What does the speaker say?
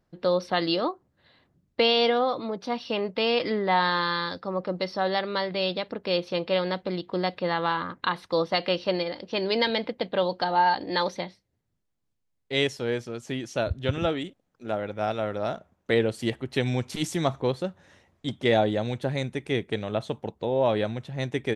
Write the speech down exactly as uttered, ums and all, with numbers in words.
todo salió, pero mucha gente la como que empezó a hablar mal de ella porque decían que era una película que daba asco, o sea, que genera- genuinamente te provocaba náuseas. Eso, eso, sí, o sea, yo no la vi, la verdad, la verdad, pero sí escuché muchísimas cosas y que había mucha gente que, que no la soportó, había mucha gente que